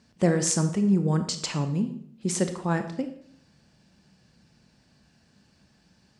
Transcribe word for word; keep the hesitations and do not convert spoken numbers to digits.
"There is something you want to tell me?" he said quietly.